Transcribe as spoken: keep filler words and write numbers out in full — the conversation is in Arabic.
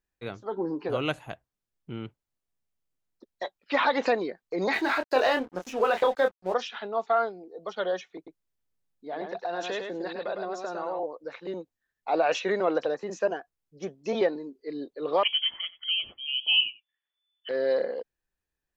جامد. سيبك من كده، هقول لك حاجه. امم في حاجه تانية، ان احنا حتى الان مفيش ولا كوكب مرشح ان هو فعلا البشر يعيشوا فيه. يعني, يعني انا شايف ان احنا بقى مثلا اهو داخلين على عشرين ولا ثلاثين سنه جديا الغرب